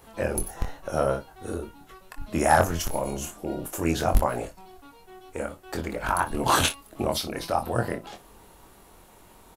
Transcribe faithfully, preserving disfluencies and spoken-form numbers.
and uh, the, the average ones will freeze up on you, you know, because they get hot, and all of a sudden they stop working.